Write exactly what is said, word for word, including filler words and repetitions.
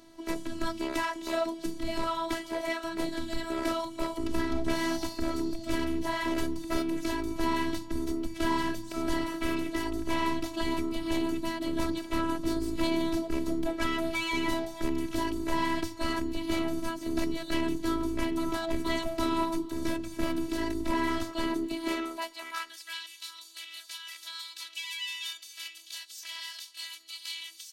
With the monkey got jokes, they all went to heaven in a little rowboat. Clap, clap, clap, clap, clap, clap, clap, clap, clap, clap your hands, pat it on your partner's hand with the right hand. Clap, clap, clap your hands, cross it with your left arm, pat your mother's left arm. Clap, clap, clap your hands, pat your partner's right arm with your right arm again. Clap, clap, clap your hands.